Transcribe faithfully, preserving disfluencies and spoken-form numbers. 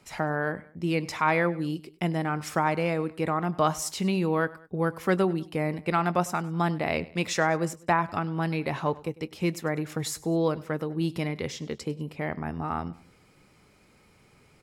her the entire week. And then on Friday, I would get on a bus to New York, work for the weekend, get on a bus on Monday, make sure I was back on Monday to help get the kids ready for school and for the week, in addition to taking care of my mom.